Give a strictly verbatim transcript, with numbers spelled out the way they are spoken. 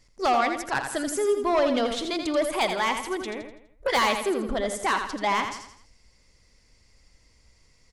Lawrence got some silly boy notion into his head last winter, but I soon put a stop to that.